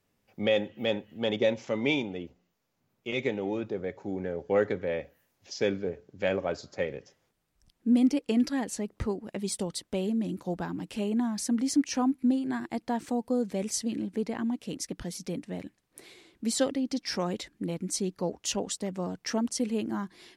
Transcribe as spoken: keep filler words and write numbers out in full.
Men, men, men igen, formentlig ikke noget, der vil kunne rykke ved selve valgresultatet. Men det ændrer altså ikke på, at vi står tilbage med en gruppe amerikanere, som ligesom Trump mener, at der er foregået valgsvindel ved det amerikanske præsidentvalg. Vi så det i Detroit natten til i går torsdag, hvor Trump-tilhængere